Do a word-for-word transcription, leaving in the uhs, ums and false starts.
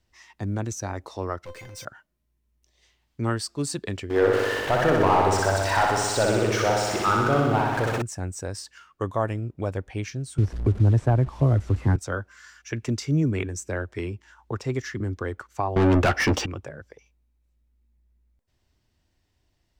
and metastatic colorectal cancer. In our exclusive interview, Doctor Law discussed how the study addressed the ongoing lack of consensus regarding whether patients with, with metastatic colorectal cancer should continue maintenance therapy or take a treatment break following induction chemotherapy.